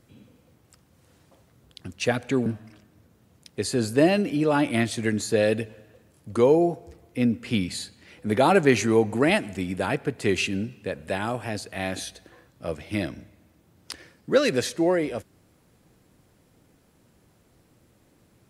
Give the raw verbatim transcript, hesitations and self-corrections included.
chapter one, it says, "Then Eli answered and said, Go in peace, and the God of Israel grant thee thy petition that thou hast asked of him." Really, the story of